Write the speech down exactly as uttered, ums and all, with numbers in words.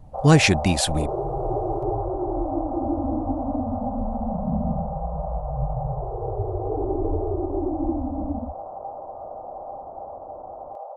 Why should these weep?